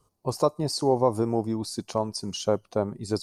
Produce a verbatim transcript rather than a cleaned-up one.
"Ostatnie słowa wymówił syczącym szeptem i ze